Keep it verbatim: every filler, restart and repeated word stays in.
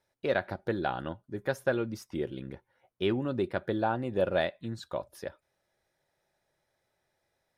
Era cappellano del castello di Stirling e uno dei cappellani del re in Scozia.